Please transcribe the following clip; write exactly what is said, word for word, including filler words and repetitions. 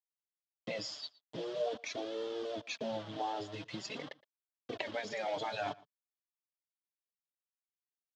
es mucho, mucho más difícil, porque pues digamos allá